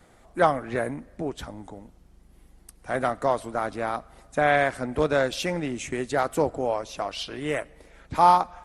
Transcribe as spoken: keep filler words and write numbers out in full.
让人不成功。台长告诉大家，在很多的心理学家做过小实验，他